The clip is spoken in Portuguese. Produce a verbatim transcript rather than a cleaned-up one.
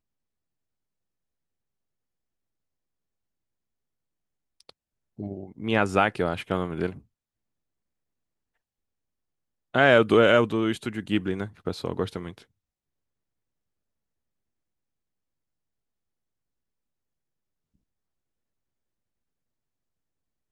O Miyazaki, eu acho que é o nome dele. É, é o do, é o do estúdio Ghibli, né? Que o pessoal gosta muito.